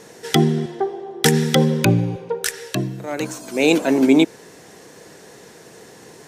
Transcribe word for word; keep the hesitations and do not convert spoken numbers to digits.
Main and mini